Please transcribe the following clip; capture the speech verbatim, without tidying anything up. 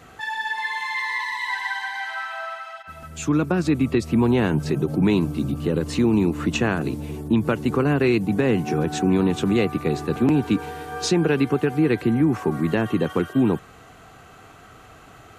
Sulla base di testimonianze, documenti, dichiarazioni ufficiali, in particolare di Belgio, ex Unione Sovietica e Stati Uniti, sembra di poter dire che gli U F O guidati da qualcuno